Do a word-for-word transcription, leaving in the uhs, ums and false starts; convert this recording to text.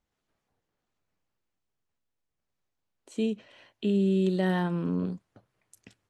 Sí, y la, mm,